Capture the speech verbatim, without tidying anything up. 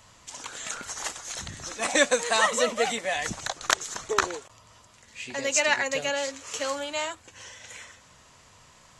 They have a thousand piggy bags. Are they gonna? Are they gonna kill me now?